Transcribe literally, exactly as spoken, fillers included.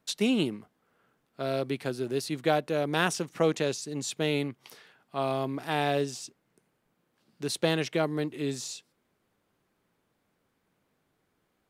steam uh, because of this. You've got uh, massive protests in Spain um, as the Spanish government is